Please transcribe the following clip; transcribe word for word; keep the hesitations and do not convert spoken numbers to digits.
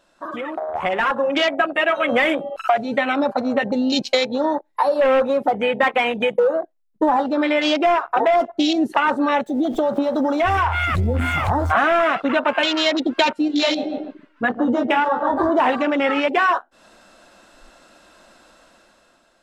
क्यों फैला दूंगी एकदम तेरे को यहीं। फजीता नाम है फजीता, दिल्ली छे क्यों आई होगी फजीता कहीं की। तू तू हल्के में ले रही है क्या? अबे तीन सांस मार चुकी है, चौथी है तू बुढ़िया। हाँ तुझे पता ही नहीं है अभी तू क्या चीज ले आई। मैं तुझे क्या बताऊं, तू मुझे हल्के में ले रही है क्या?